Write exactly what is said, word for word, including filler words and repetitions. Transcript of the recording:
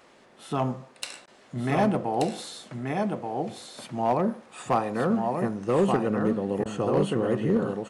some mandibles, mandibles, smaller, finer, smaller, and those finer, are going to be the little fellows right here. Little